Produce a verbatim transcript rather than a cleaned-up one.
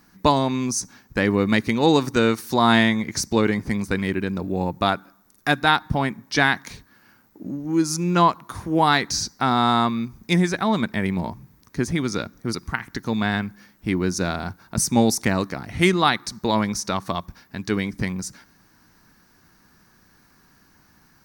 bombs. They were making all of the flying, exploding things they needed in the war. But at that point, Jack was not quite um, in his element anymore, because he was a he was a practical man. He was a, a small-scale guy. He liked blowing stuff up and doing things